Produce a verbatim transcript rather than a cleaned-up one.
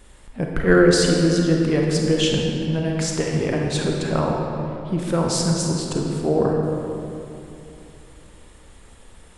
At Paris, he visited the exhibition, and the next day, at his hotel, he fell senseless to the floor.